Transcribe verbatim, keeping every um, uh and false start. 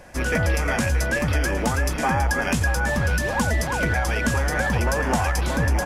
fifteen minutes to one five minutes. You have a clearance to load lock.